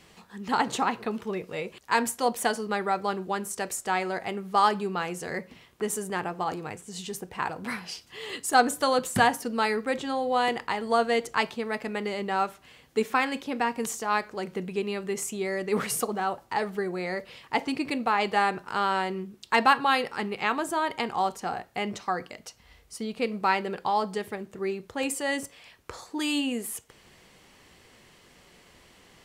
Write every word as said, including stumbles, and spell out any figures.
not dry completely. I'm still obsessed with my Revlon One Step Styler and Volumizer. This is not a volumizer, this is just a paddle brush. So I'm still obsessed with my original one. I love it. I can't recommend it enough. They finally came back in stock like the beginning of this year. They were sold out everywhere. I think you can buy them on, I bought mine on Amazon and Ulta and Target. So you can buy them in all different three places. Please,